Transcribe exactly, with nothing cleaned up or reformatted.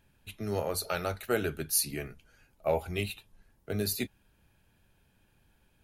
nicht nur aus einer Quelle beziehen, auch nicht, wenn es die